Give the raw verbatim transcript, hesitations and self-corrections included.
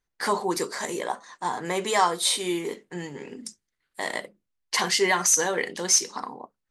客户就可以了，呃，没必要去嗯呃尝试让所有人都喜欢我。